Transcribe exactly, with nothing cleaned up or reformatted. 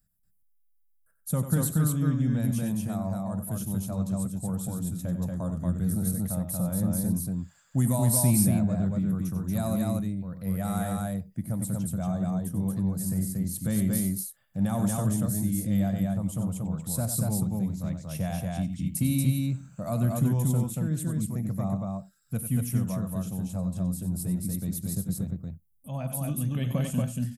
So, Chris, so Chris earlier you mentioned how artificial intelligence, of course, is an integral part of our business at Comp Science, and we've all seen that, whether it be virtual reality or A I, becomes such a valuable tool in the safety space. And now we're starting to see A I become so much more accessible with things like Chat G P T or other tools. So I'm curious what you think about the future of artificial intelligence in the safety space specifically. Oh, absolutely. Great question.